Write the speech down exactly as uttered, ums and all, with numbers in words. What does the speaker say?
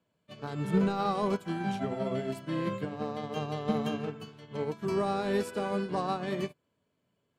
And now true joy's begun, O Christ our life.